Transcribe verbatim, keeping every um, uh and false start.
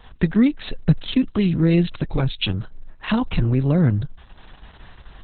The Greeks acutely raised the question, how can we learn?